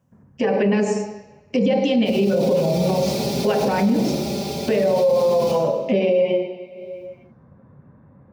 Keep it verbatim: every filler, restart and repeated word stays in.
que apenas, ella tiene el libro como unos cuatro años, pero eh,